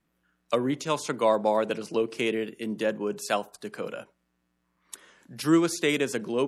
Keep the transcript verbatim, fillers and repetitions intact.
a retail cigar bar that is located in Deadwood, South Dakota. Drew Estate is a